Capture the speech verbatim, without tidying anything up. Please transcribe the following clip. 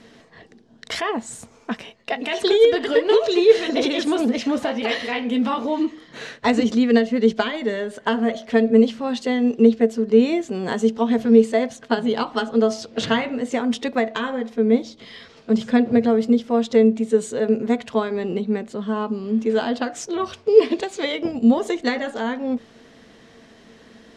Krass. Okay, ganz kurze Begründung. Ich liebe nicht. Ich, ich, muss, ich muss da direkt reingehen. Warum? Also ich liebe natürlich beides, aber ich könnte mir nicht vorstellen, nicht mehr zu lesen. Also ich brauche ja für mich selbst quasi auch was und das Schreiben ist ja auch ein Stück weit Arbeit für mich. Und ich könnte mir, glaube ich, nicht vorstellen, dieses ähm, Wegträumen nicht mehr zu haben, diese Alltagsfluchten. Deswegen muss ich leider sagen,